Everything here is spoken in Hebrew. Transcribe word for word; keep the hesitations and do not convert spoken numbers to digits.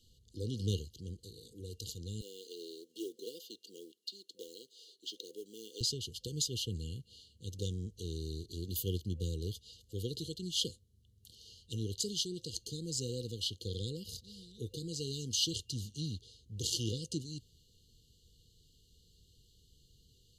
לא נגמרת, אולי תחנה ביוגרפית, מהותית בה, היא שכעבור עשר או שתים עשרה שנה, את גם נפרדת מבעלך, ועוברת לחיות עם אישה. אני רוצה לשאול אותך כמה זה היה דבר שקרה לך, או כמה זה היה המשך טבעי, בחירה טבעית,